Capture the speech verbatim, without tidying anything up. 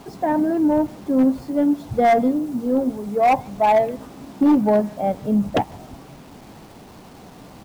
His family moved to Scrimsdale, New York while he was an infant.